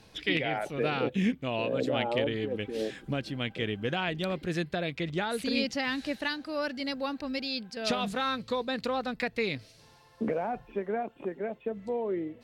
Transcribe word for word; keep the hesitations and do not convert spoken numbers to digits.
Scherzo, dai. No, eh, ma ci dai, mancherebbe. Ma ci mancherebbe. Dai, andiamo a presentare anche gli altri. Sì, c'è anche Franco Ordine, buon pomeriggio. Ciao Franco, ben trovato anche a te. Grazie, grazie, grazie a voi.